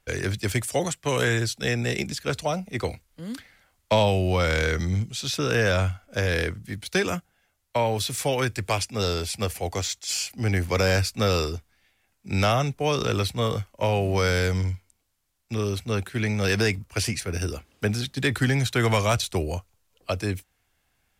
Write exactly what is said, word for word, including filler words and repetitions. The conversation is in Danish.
Jeg, jeg fik frokost på øh, sådan en øh, indisk restaurant i går. Mm. Og øh, så sidder jeg, øh, vi bestiller, og så får jeg det bare sådan noget, sådan noget frokostmenu, hvor der er sådan noget naanbrød eller sådan noget, og øh, noget, sådan noget kylling, noget, jeg ved ikke præcis, hvad det hedder. Men det, de der kyllingestykker var ret store, og det